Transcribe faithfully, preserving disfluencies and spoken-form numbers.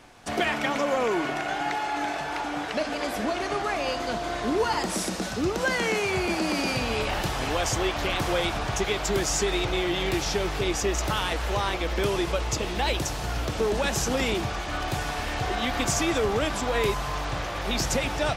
Back on the road. Making his way to the ring, Wes Lee. And Wes Lee can't wait to get to a city near you to showcase his high-flying ability. But tonight, for Wes Lee, you can see the ribs weight. He's taped up.